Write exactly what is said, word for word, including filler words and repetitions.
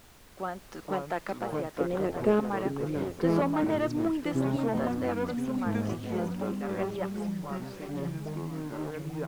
cuánto, cuánta capacidad tiene la cámara. Entonces son maneras muy distintas de aproximarse a la realidad.